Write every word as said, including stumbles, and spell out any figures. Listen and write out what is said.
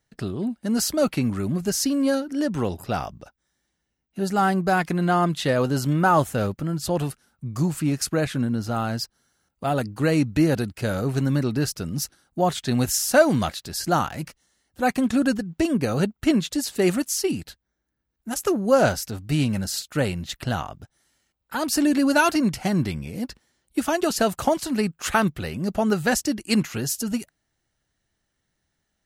in the smoking room of the Senior Liberal Club. He was lying back in an armchair with his mouth open and a sort of goofy expression in his eyes, while a grey-bearded cove in the middle distance watched him with so much dislike that I concluded that Bingo had pinched his favourite seat. That's the worst of being in a strange club. Absolutely without intending it, you find yourself constantly trampling upon the vested interests of the